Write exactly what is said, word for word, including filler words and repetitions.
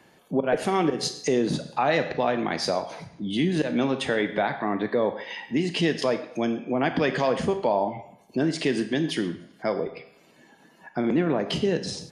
What I found is, is I applied myself, use that military background to go, these kids, like when, when I played college football, none of these kids had been through Hell Week. I mean, they were like kids.